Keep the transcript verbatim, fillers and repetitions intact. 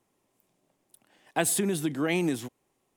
As soon as the grain is